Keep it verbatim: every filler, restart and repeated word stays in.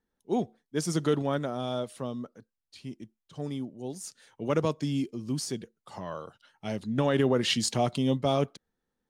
Ooh, this is a good one uh, from T- Tony Wools. What about the Lucid car? I have no idea what she's talking about.